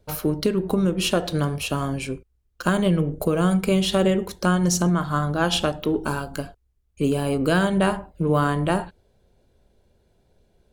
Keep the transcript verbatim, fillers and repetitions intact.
fuuti rukumi bishatu na mushanju kandi nigukora nk'enshara erikutaanisa amahanga ashatu aga erya Uganda, Rwanda